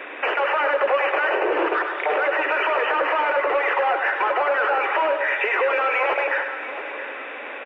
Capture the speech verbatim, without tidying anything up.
Shot fired at the police station. Shot fired at the police squad. My partner's on foot. He's going on the alley.